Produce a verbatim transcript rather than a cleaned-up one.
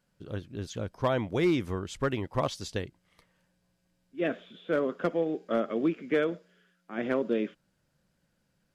is a crime wave or spreading across the state. Yes. So a couple uh, a week ago, I held a